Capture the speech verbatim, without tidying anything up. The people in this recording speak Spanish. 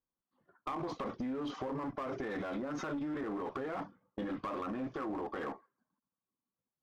Ambos partidos forman parte de la Alianza Libre Europea en el Parlamento Europeo.